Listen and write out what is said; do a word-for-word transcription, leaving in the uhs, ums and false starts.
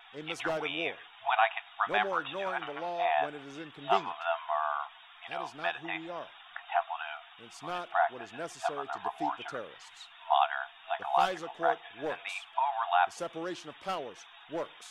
a misguided war. No more ignoring the law when it is inconvenient. That is not who we are. It's not what is necessary to defeat the terrorists. The FISA court works. The separation of powers works.